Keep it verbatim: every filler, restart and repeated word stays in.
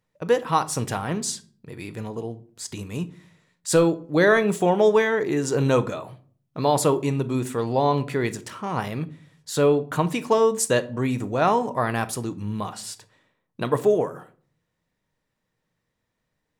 a bit hot sometimes, maybe even a little steamy. So wearing formal wear is a no-go. I'm also in the booth for long periods of time, so comfy clothes that breathe well are an absolute must. Number four.